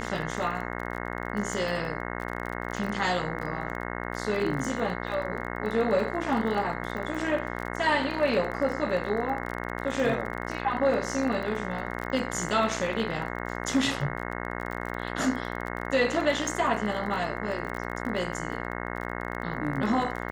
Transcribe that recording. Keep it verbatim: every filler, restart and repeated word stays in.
粉刷那些平台楼阁，所以基本就我觉得维护上做的还不错。就是现在因为游客特别多，就是经常会有新闻，就什么被挤到水里边，就是对，特别是夏天的话也会特别挤。嗯，然后